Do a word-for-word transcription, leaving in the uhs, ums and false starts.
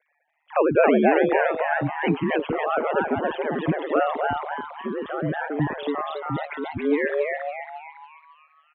Oh, is that a unitary tab? I guess we'll have other people's scripts as well. Is this on Mac next year?